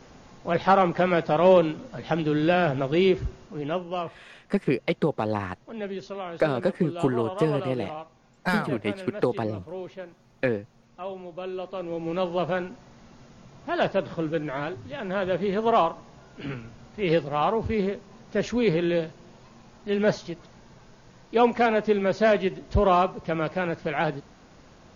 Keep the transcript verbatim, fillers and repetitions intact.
الحمد لله نظيف وينظف ก็คือไอ้ตัวประหลาดก็คือคุณโรเจอร์นี่แหละที่อยู่ในชุดตัวประหลาดเออأو مبلطا ومنظفا فلا تدخل بالنعال لأن هذا فيه إضرار فيه إضرار وفيه تشويه للمسجد يوم كانت المساجد تراب كما كانت في العهد